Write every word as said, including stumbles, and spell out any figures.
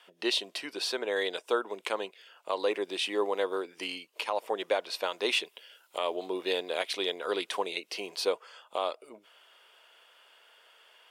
addition to the seminary, and a third one coming uh, later this year whenever the California Baptist Foundation uh, will move in, actually in early twenty eighteen. So uh